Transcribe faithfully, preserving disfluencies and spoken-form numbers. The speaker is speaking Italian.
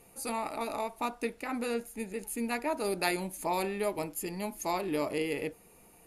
Sono- ho, ho fatto il cambio del, del sindacato, dai un foglio, consegni un foglio e,